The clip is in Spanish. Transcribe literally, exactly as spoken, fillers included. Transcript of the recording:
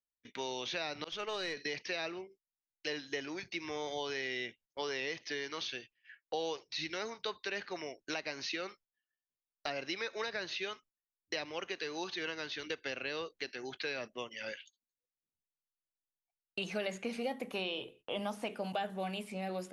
Tipo, o sea, no solo de, de este álbum, del, del último o de, o de este, no sé. O si no es un top tres como la canción, a ver, dime una canción de amor que te guste y una canción de perreo que te guste de Bad Bunny, a ver. Híjole, es que fíjate que, eh, no sé, con Bad Bunny sí me gusta